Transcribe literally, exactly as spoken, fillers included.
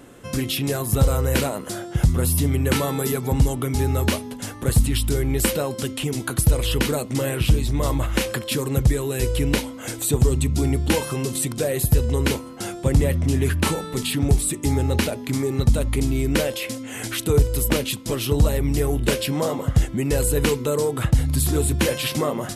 причинял зарано и рано. Прости меня, мама, я во многом виноват. Прости, что я не стал таким, как старший брат. Моя жизнь, мама, как черно-белое кино. Все вроде бы неплохо, но всегда есть одно но. Понять нелегко, почему все именно так, именно так и не иначе. Что это значит? Пожелай мне удачи, мама. Меня зовет дорога, ты слезы прячешь, мама.